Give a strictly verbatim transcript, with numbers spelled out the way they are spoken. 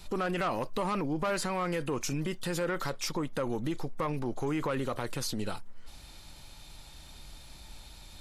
뿐 아니라 어떠한 우발 상황에도 준비태세를 갖추고 있다고 미 국방부 고위관리가 밝혔습니다.